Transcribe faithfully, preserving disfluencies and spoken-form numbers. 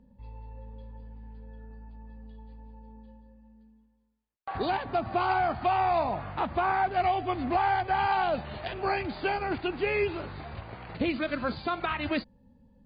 Let the fire fall, a fire that opens blind eyes and brings sinners to Jesus. He's looking for somebody with